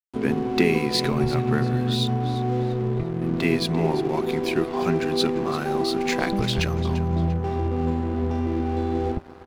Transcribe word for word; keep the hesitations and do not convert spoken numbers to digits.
Spent days going up rivers, and days more walking through hundreds of miles of trackless jungle.